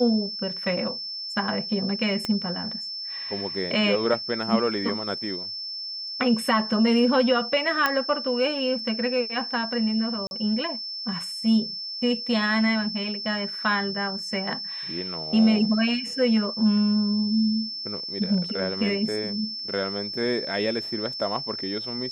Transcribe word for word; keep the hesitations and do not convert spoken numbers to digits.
súper feo, ¿sabes? Que yo me quedé sin palabras. Como que yo a Eh, duras penas hablo el idioma nativo. exacto, me dijo, yo apenas hablo portugués y usted cree que yo ya estaba aprendiendo inglés. Así, cristiana, evangélica, de falda, o sea, Y y me no. dijo eso y yo, mm, Bueno, mira, yo quedé realmente, sin... realmente a ella le sirve hasta más porque ellos son mis